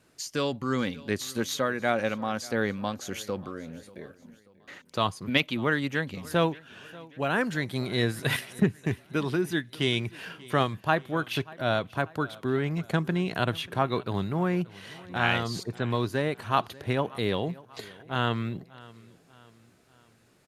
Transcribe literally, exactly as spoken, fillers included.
Still brewing. They started out at a monastery, and monks are still brewing this beer. It's awesome. Mickey, what are you drinking? So, what I'm drinking is the Lizard King from Pipeworks uh, Pipeworks Brewing Company out of Chicago, Illinois. Nice. Um, it's a mosaic hopped pale ale. Um,